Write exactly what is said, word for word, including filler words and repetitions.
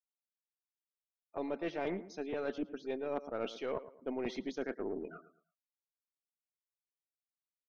El mateix any seria elegit president de la Federació de Municipis de Catalunya.